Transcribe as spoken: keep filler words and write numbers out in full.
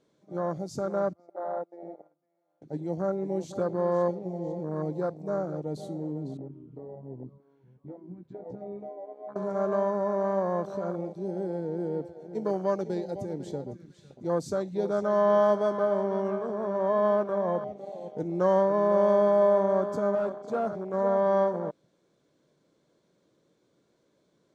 یا حسن ابن ایها المجتبی یا ابن رسول الله یا حجت الله علی خلقه. این به عنوان بیعت امشبه. یا سیدنا و مولانا انا توجهنا